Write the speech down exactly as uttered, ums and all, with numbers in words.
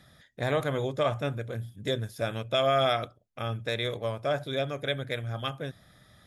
Es algo que me gusta bastante, pues, ¿entiendes? O sea, no estaba anterior, cuando estaba estudiando, créeme que jamás pensé